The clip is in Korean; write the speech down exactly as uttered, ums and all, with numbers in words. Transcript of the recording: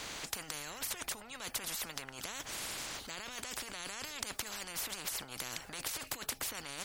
텐데요. 술 종류 맞춰주시면 됩니다. 나라마다 그 나라를 대표하는 술이 있습니다. 멕시코 특산의